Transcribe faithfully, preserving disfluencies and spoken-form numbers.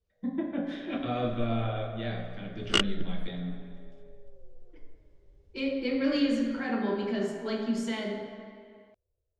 of uh yeah, kind of the journey of my family. It it really is incredible because, like you said,